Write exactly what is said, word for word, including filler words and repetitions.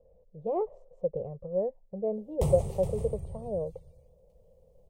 "Yes," said the emperor, and then he wept like a little child.